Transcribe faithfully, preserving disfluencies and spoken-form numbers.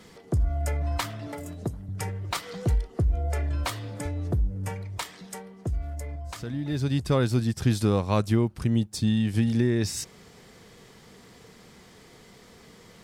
Salut les auditeurs, les auditrices de Radio Primitive. Il est